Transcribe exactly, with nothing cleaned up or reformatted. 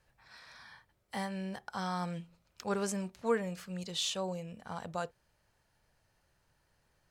And um, what was important for me to show in uh, about